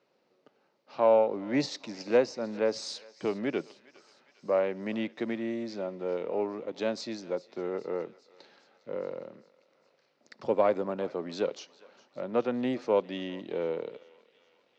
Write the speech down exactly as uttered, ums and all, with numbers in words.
how risk is less and less permitted by many committees and uh, all agencies that uh, uh, uh, provide the money for research. Uh, not only for the uh,